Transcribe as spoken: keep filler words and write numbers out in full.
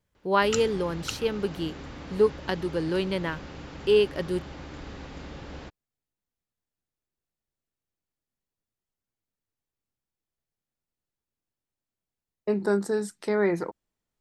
ꯋꯥꯌꯦꯜꯂꯣꯟ ꯁꯦꯝꯕꯒꯤ ꯂꯨꯞ ꯑꯗꯨꯒ ꯂꯣꯏꯅꯅ ꯑꯦꯛ ꯑꯗꯨ Entonces, ¿qué ves?